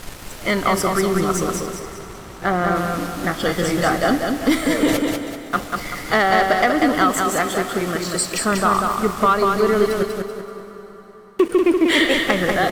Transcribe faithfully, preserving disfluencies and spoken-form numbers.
And also, and also breathe muscles. Um, naturally, because you died. uh, but everything else is actually pretty much just turned off. Your body literally... I heard that.